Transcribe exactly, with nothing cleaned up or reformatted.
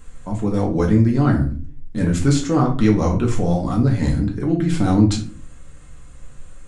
off without wetting the iron, and if this drop be allowed to fall on the hand, it will be found